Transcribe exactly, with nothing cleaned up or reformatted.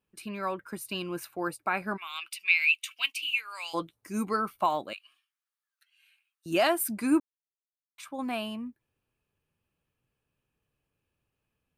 seventeen-year-old Christine was forced by her mom to marry twenty-year-old Goober Falling. Yes, Goober's actual name